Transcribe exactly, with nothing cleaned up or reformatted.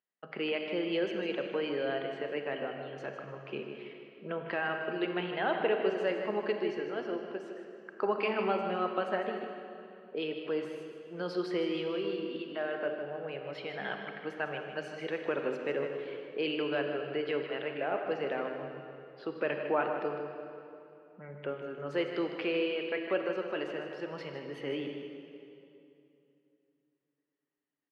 No creía que Dios me hubiera podido dar ese regalo a mí, o sea, como que nunca, pues, lo imaginaba, pero, pues, es algo como que tú dices, ¿no? Eso, pues, como que jamás me va a pasar y, eh, pues, nos sucedió y y la verdad como muy emocionada, porque, pues, también, no sé si recuerdas, pero el lugar donde yo me arreglaba, pues, era un super cuarto. Entonces, no sé, ¿tú qué recuerdas o cuáles eran tus emociones de ese día?